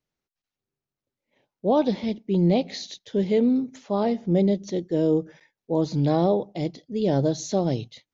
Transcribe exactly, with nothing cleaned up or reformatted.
What had been next to him five minutes ago was now at the other side.